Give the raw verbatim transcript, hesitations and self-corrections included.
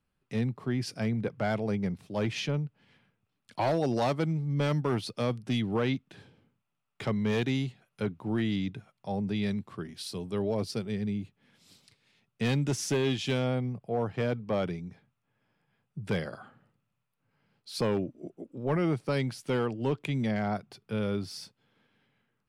increase aimed at battling inflation. All eleven members of the rate committee agreed on the increase, so there wasn't any indecision or headbutting there. So one of the things they're looking at is